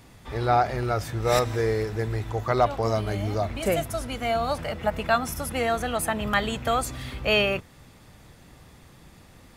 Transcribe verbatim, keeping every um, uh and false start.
En la, en la Ciudad de, de México. Ojalá puedan ayudar. ¿Viste sí. estos videos? Eh, platicamos estos videos de los animalitos. Eh,